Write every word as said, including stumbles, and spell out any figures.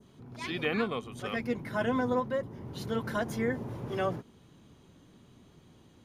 Yeah, See, Daniel knows what's like up. Like I could cut him a little bit, just little cuts here, you know.